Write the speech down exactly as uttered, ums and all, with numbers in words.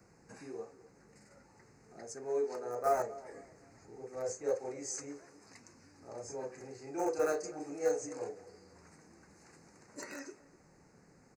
kiwa anasema wewe bwana habari huko tunasikia polisi anasema mtumishi ndio utaratibu dunia nzima huko.